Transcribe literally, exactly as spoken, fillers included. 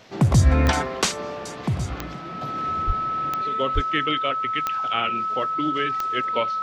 So got the cable car ticket, and for two ways it costs